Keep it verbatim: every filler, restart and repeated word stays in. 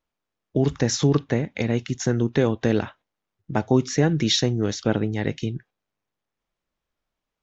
Urtez urte eraikitzen dute hotela, bakoitzean diseinu ezberdinarekin.